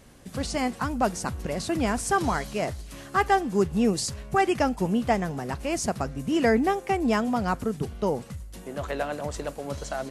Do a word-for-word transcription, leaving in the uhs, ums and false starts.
percent ang bagsak presyo niya sa market. At ang good news, pwede kang kumita ng malaki sa pagdi-dealer ng kanyang mga produkto. You know, kailangan lang silang pumunta sa amin.